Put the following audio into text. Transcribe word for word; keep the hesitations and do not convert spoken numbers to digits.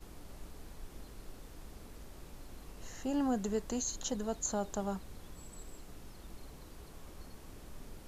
фильмы две тысячи двадцатого